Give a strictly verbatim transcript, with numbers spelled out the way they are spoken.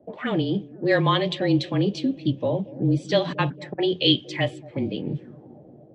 county, we are monitoring twenty-two people, and we still have twenty-eight tests pending.